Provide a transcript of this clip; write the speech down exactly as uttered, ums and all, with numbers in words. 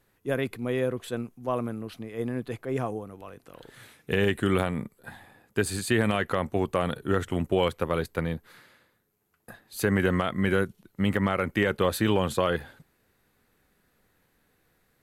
ja Rick Majeruksen valmennus, niin ei ne nyt ehkä ihan huono valinta ollut. Ei, kyllähän tietysti siihen aikaan puhutaan yhdeksänkymmentäluvun puolesta välistä, niin se, miten mä, mitä, minkä määrän tietoa silloin sai